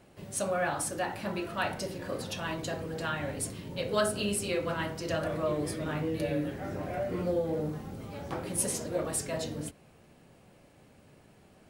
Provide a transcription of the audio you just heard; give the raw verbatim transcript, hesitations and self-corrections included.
somewhere else, so that can be quite difficult to try and juggle the diaries. It was easier when I did other roles, when I knew more consistently what my schedule was.